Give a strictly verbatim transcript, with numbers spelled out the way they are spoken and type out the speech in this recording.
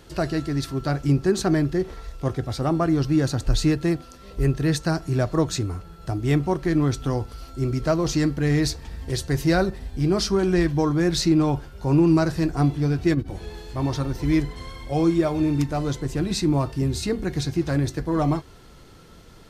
Esta que hay que disfrutar intensamente porque pasarán varios días, hasta siete, entre esta y la próxima. También porque nuestro invitado siempre es especial y no suele volver sino con un margen amplio de tiempo. Vamos a recibir hoy a un invitado especialísimo a quien siempre que se cita en este programa